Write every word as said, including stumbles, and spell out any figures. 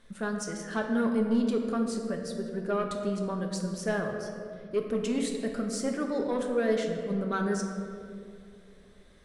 Francis, had no immediate consequence with regard to these monarchs themselves. It produced a considerable alteration on the manners